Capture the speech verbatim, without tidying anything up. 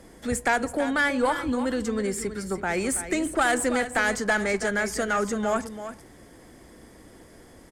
O estado com o maior número de municípios do país tem quase metade da média nacional de mortes